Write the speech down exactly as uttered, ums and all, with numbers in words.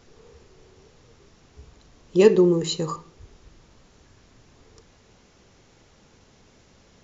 я думаю всех